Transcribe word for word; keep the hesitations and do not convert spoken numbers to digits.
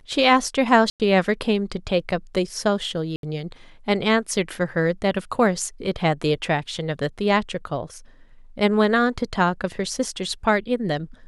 She asked her how she ever came to take up the social union, and answered for her that of course it had the attraction of the theatricals, and went on to talk of her sister's part in them,